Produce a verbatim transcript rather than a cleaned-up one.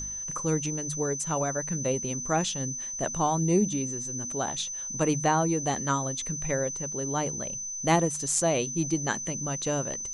The clergyman's words, however, convey the impression that Paul knew Jesus in the flesh, but he valued that knowledge comparatively lightly. That is to say, he did not think much of it.